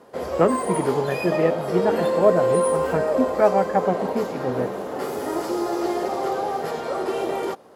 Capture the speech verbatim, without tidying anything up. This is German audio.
Sonstige Dokumente werden je nach Erfordernis und verfügbarer Kapazität übersetzt.